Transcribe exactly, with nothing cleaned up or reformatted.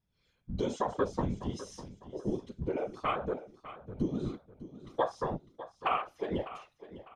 deux cent soixante-dix route de la Trade, douze, trois cents à Flagnac.